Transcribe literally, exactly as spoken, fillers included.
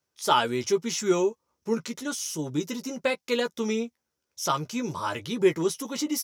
च्यावेच्यो पिशव्यो? पूण कितल्यो सोबीत रितीन पॅक केल्यात तुमी. सामकी म्हारगी भेटवस्तू कशी दिसता.